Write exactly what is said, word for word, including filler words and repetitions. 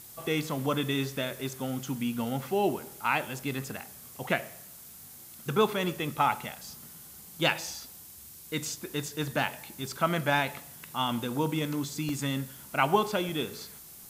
updates on what it is that is going to be going forward. All right, let's get into that. Okay, the Built for Anything podcast. Yes, it's it's it's back. It's coming back. Um, there will be a new season, but I will tell you this: